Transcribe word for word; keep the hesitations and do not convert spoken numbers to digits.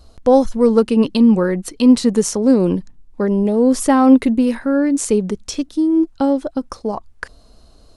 Both were looking inwards into the saloon, where no sound could be heard save the ticking of a clock.